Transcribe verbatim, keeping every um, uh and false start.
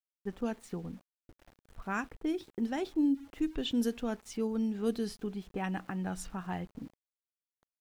Situation. Frag dich, in welchen typischen Situationen würdest du dich gerne anders verhalten?